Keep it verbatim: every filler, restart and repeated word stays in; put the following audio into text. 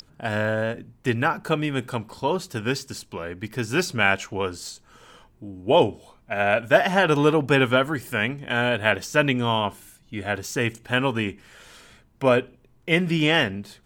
uh, did not come even come close to this display because this match was, whoa. Uh, that had a little bit of everything. Uh, it had a sending off. You had a safe penalty. But in the end,